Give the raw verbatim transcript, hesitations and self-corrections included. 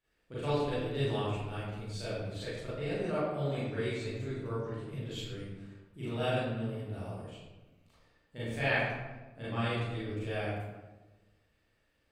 which ultimately did launch in nineteen seventy-six, but they ended up only raising through the brokerage industry eleven million dollars. In fact, in my interview with Jack,